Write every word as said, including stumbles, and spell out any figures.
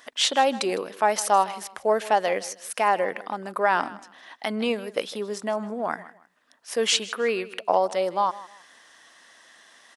What should I do if I saw his poor feathers scattered on the ground, and knew that he was no more? So she grieved all day long.